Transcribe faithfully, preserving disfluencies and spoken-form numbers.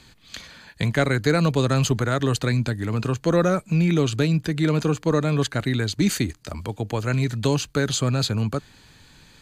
En carretera no podrán superar los treinta kilómetros por hora ni los veinte kilómetros por hora en los carriles bici. Tampoco podrán ir dos personas en un patín.